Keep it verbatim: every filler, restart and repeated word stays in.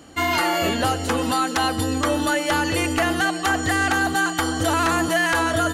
लक्ष्मण गुरु मैया लिखल पचारवा संगे